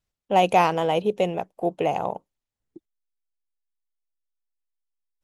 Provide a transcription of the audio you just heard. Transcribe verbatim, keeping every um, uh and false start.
รายการอะไรที่เป็นแบบกรุ๊ปแล้ว